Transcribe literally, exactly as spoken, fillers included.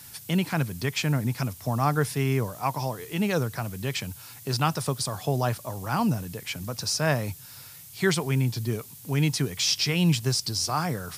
any kind of addiction or any kind of pornography or alcohol or any other kind of addiction is not to focus our whole life around that addiction, but to say, here's what we need to do. We need to exchange this desire